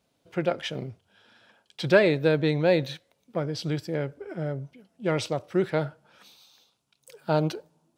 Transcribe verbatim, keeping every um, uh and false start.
production. Today they're being made by this luthier, uh, Jaroslav Prucha, and